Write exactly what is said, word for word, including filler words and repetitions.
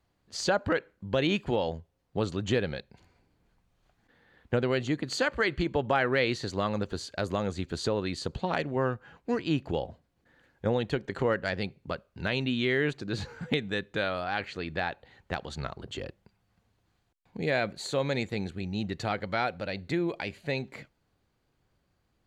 separate but equal was legitimate. In other words, you could separate people by race as long as the, as long as the facilities supplied were, were equal. It only took the court, I think, but ninety years to decide that uh, actually that that was not legit. We have so many things we need to talk about, but I do, I think,